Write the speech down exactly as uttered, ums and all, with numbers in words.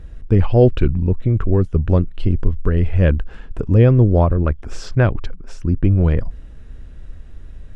They halted, looking towards the blunt cape of Bray Head that lay on the water like the snout of a sleeping whale.